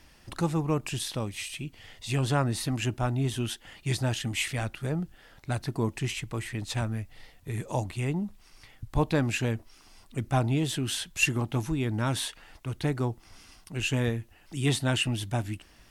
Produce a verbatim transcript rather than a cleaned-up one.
Dodatkowe uroczystości związane z tym, że Pan Jezus jest naszym światłem, dlatego oczywiście poświęcamy ogień. Potem, że Pan Jezus przygotowuje nas do tego, że jest naszym Zbawicielem.